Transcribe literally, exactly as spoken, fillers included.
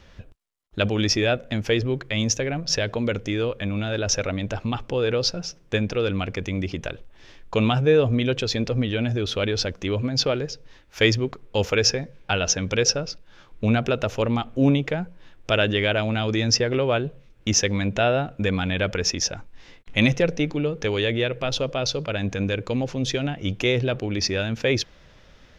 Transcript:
La publicidad en Facebook e Instagram se ha convertido en una de las herramientas más poderosas dentro del marketing digital. Con más de dos mil ochocientos millones de usuarios activos mensuales, Facebook ofrece a las empresas una plataforma única para llegar a una audiencia global y segmentada de manera precisa. En este artículo te voy a guiar paso a paso para entender cómo funciona y qué es la publicidad en Facebook.